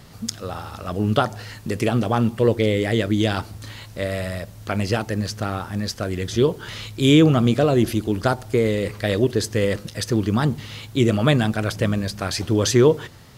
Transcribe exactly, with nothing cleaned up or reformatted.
la, la voluntat de tirar endavant tot el que ja hi havia eh, planejat en esta, en esta direcció, i una mica la dificultat que, que hi ha hagut este, este últim any. I de moment encara estem en esta situació.